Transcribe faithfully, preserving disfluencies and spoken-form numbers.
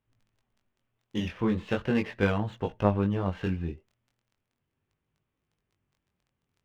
Il faut une certaine expérience pour parvenir à s'élever.